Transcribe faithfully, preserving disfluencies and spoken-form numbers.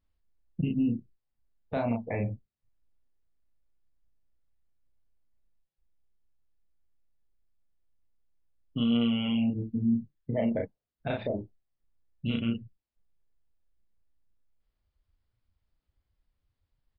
م- م. فاهمك، ايوه. م- فهمتك. افهم. م- م.